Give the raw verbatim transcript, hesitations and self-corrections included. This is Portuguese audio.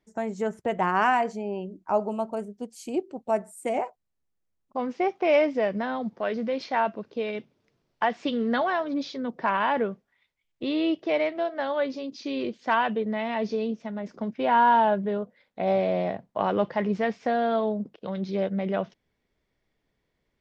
Questões de hospedagem, alguma coisa do tipo, pode ser? Com certeza. Não, pode deixar, porque, assim, não é um destino caro e, querendo ou não, a gente sabe, né, a agência mais confiável, eh, a localização, que onde é melhor